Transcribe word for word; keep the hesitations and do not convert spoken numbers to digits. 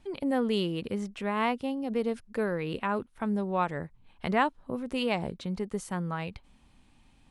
in the lead is dragging a bit of gurry out from the water and up over the edge into the sunlight.